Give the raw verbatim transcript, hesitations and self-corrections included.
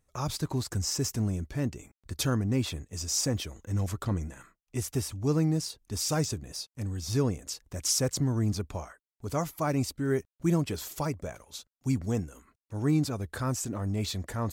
Obstacles consistently impending, determination is essential in overcoming them. It's this willingness, decisiveness, and resilience that sets Marines apart. With our fighting spirit, we don't just fight battles, we win them. Marines are the constant our nation counts